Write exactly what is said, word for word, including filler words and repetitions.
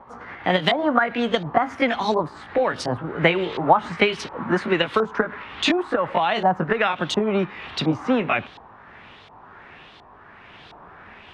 And the venue might be the best in all of sports, as they Washington State, this will be their first trip to SoFi. That's a big opportunity to be seen by